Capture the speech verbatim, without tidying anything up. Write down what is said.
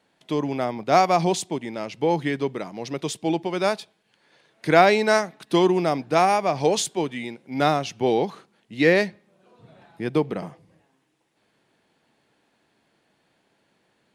ktorú nám dáva Hospodin, náš Boh, je dobrá. Môžeme to spolu povedať? Krajina, ktorú nám dáva Hospodin, náš Boh, je, je dobrá.